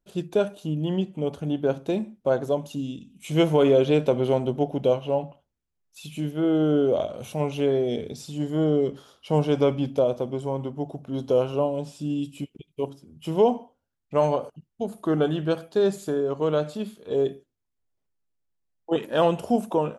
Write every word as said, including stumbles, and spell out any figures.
critères qui limitent notre liberté. Par exemple, si tu veux voyager, tu as besoin de beaucoup d'argent. Si tu veux euh, changer, si tu veux changer d'habitat, tu as besoin de beaucoup plus d'argent. Si tu, tu vois, genre, je trouve que la liberté, c'est relatif et, oui, et on trouve qu'on